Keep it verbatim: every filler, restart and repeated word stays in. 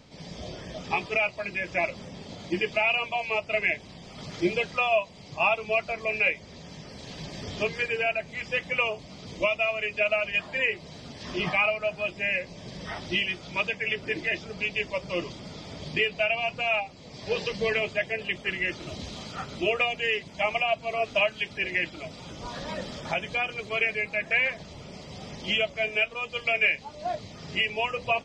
అంకురార్పణ చేశారు. ఇది ప్రారంభం మాత్రమే. ఇందుట్లో ఆరు మోటార్లున్నాయి. తొమ్మిది వేల క్యూసెక్కులు గోదావరి జలాలు ఎత్తి ఈ కాలువలో పోసే ఈ మొదటి లిఫ్ట్ ఇరిగేషన్ బీజీ కొత్తూరు. దీని తర్వాత పూసుగూడెం సెకండ్ లిఫ్ట్ ఇరిగేషన్, మూడోది కమలాపురం థర్డ్ లిఫ్ట్ ఇరిగేషన్. అధికారులు కోరేది ఏంటంటే ఈ యొక్క నెల రోజుల్లోనే ఈ మూడు